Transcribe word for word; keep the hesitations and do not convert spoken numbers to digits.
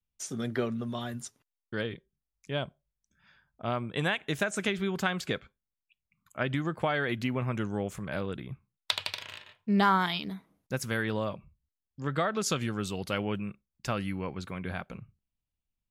and then go to the mines. Great. Yeah. Um, in that, if that's the case, we will time skip. I do require a D one hundred roll from Elodie. Nine. That's very low. Regardless of your result, I wouldn't tell you what was going to happen.